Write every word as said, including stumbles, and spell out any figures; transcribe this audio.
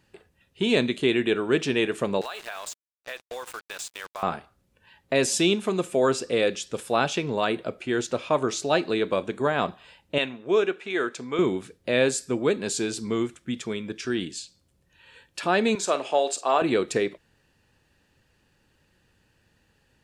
He indicated it originated from the lighthouse at Orford Ness nearby. As seen from the forest edge, the flashing light appears to hover slightly above the ground, and would appear to move as the witnesses moved between the trees. Timings on Halt's audio tape